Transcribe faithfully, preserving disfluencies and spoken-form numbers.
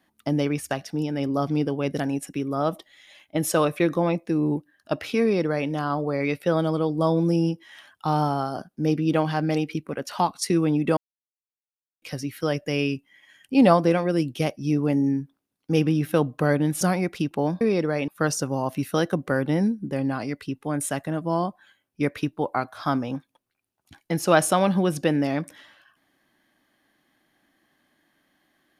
and they respect me and they love me the way that I need to be loved. And so if you're going through a period right now where you're feeling a little lonely, uh, maybe you don't have many people to talk to and you don't because you feel like they, you know, they don't really get you and maybe you feel burdens aren't your people. Period, right? First of all, if you feel like a burden, they're not your people. And second of all, your people are coming. And so as someone who has been there,